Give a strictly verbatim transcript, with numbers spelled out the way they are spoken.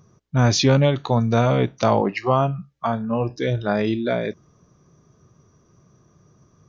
Nació en el condado de Taoyuan, al norte de la isla de Taiwán.